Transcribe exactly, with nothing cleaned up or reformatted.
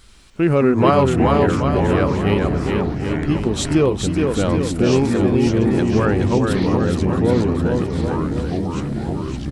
three hundred miles from miles from the Allegheny, people still can be found spinning and weaving and wearing homeskinners and clothing.